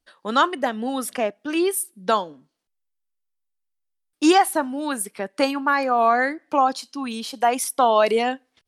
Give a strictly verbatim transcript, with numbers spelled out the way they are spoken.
O nome da música é Please Don't. E essa música tem o maior plot twist da história